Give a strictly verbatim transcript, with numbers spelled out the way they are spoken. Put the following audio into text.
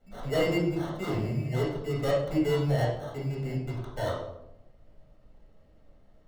Flooding the stream works us up to the mark in the deepest part.